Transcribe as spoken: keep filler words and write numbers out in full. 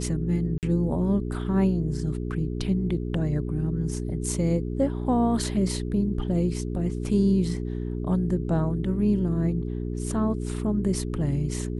The man drew all kinds of pretended diagrams and said, "The horse has been placed by thieves on the boundary line south from this place.